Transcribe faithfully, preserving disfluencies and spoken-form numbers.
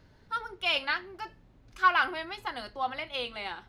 ถ้ามึงเก่งนะก็คราวหลังทำไมไม่เสนอตัวมาเล่นเองเลยอะ